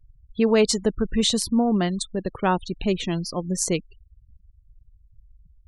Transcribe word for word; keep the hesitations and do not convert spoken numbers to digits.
He waited the propitious moment with the crafty patience of the sick.